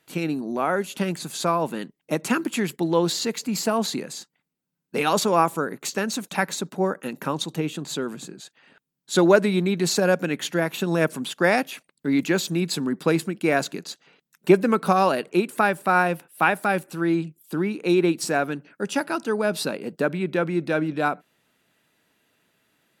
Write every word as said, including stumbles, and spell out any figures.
containing large tanks of solvent at temperatures below sixty Celsius. They also offer extensive tech support and consultation services. So whether you need to set up an extraction lab from scratch or you just need some replacement gaskets, give them a call at eight five five, five five three, three eight eight seven or check out their website at w w w dot